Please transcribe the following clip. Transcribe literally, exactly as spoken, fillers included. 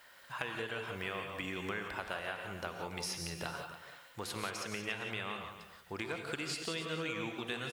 할례를 하며 미움을 받아야 한다고 믿습니다. 무슨 말씀이냐 하면 우리가 그리스도인으로 요구되는